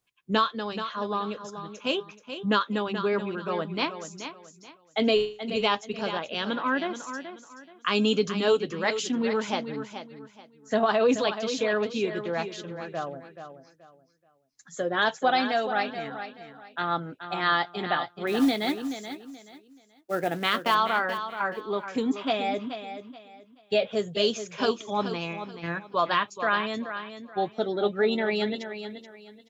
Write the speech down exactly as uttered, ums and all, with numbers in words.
not knowing not how long it was going to take, take, not knowing not where knowing we were going next. next. And maybe, and maybe that's because I am an artist. I needed to know the direction we were heading. So I always like to share with you the direction we're going. So that's so what that's I know what right, I know now. right now. Um, um, at, in about three, in about minutes, three minutes, we're going to map out map our, our, our little coon's head, head, get his base his coat, base on, coat there. on there. While that's, While drying, that's drying, we'll put a little greenery in the tree.